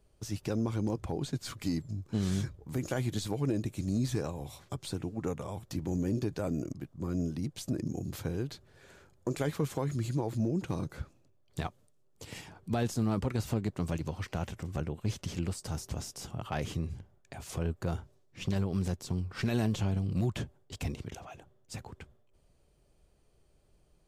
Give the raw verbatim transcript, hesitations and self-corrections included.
was ich gern mache, mal Pause zu geben. Mhm. Wenngleich ich das Wochenende genieße auch, absolut, oder auch die Momente dann mit meinen Liebsten im Umfeld. Und gleichwohl freue ich mich immer auf Montag. Ja, weil es eine neue Podcast-Folge gibt und weil die Woche startet und weil du richtig Lust hast, was zu erreichen. Erfolge, schnelle Umsetzung, schnelle Entscheidung, Mut. Ich kenne dich mittlerweile. Sehr gut.